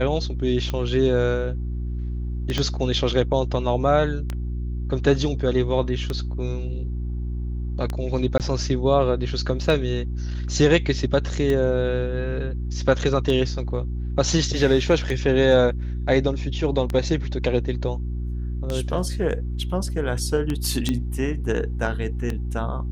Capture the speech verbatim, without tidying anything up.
on peut échanger euh, des choses qu'on n'échangerait pas en temps normal. Comme tu as dit, on peut aller voir des choses qu'on enfin, qu'on n'est pas censé voir, des choses comme ça, mais c'est vrai que c'est pas très euh, c'est pas très intéressant, quoi. Enfin, si, si j'avais le choix, je préférais euh, aller dans le futur, dans le passé, plutôt qu'arrêter le temps. Je pense que je pense que la seule utilité de, d'arrêter le temps,